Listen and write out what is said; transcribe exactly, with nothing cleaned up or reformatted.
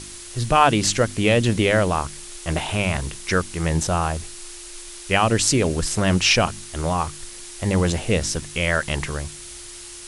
His body struck the edge of the airlock, and a hand jerked him inside. The outer seal was slammed shut and locked, and there was a hiss of air entering.